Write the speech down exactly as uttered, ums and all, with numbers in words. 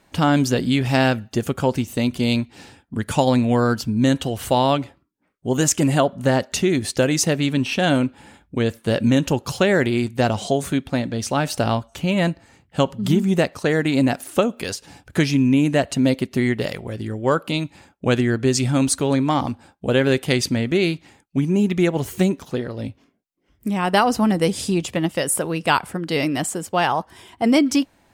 times that you have difficulty thinking, recalling words, mental fog? Well, this can help that too. Studies have even shown with that mental clarity that a whole food plant-based lifestyle can help mm-hmm. give you that clarity and that focus, because you need that to make it through your day. Whether you're working, whether you're a busy homeschooling mom, whatever the case may be, we need to be able to think clearly. Yeah, that was one of the huge benefits that we got from doing this as well. And then de-